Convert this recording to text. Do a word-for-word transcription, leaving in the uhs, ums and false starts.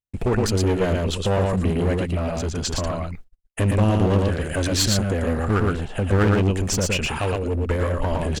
importance of the event was far from being recognized at this time, and Bob Loveday, as he sat there and heard it, had very little conception how it would bear upon his